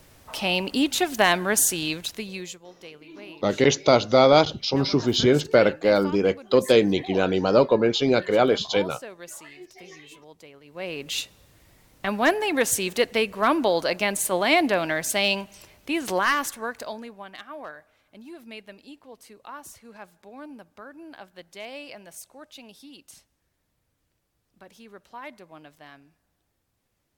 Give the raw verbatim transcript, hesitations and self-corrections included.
came, each of them received the usual daily wage. Aquestes dades són suficients perquè el director tècnic i l'animador comencin a crear l'escena. And when they received it, they grumbled against the landowner, saying, "These last worked only one hour, and you have made them equal to us who have borne the burden of the day and the scorching heat." But he replied to one of them,